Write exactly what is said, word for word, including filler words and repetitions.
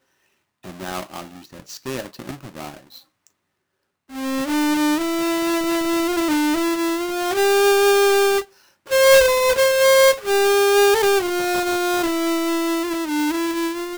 And now I'll use that scale to improvise.